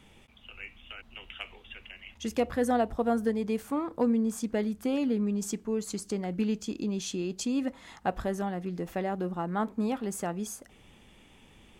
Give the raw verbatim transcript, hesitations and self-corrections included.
Ça va être ça, nos travaux cette année. Jusqu'à présent, la province donnait des fonds aux municipalités, les Municipal Sustainability Initiative. À présent, la ville de Falaise devra maintenir les services